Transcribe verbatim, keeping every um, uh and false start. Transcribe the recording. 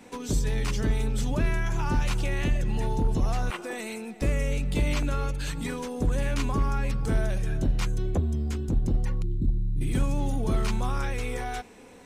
Lucid dreams where I can't move a thing, thinking of you in my bed. You were my